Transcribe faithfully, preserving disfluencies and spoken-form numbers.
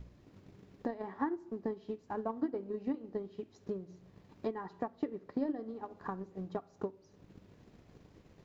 The enhanced internships are longer than usual internship stints and are structured with clear learning outcomes and job scopes.